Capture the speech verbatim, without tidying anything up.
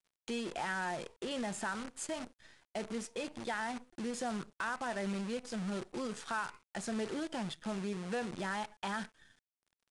det er en af samme ting, at hvis ikke jeg ligesom arbejder i min virksomhed ud fra, altså med et udgangspunkt i, hvem jeg er,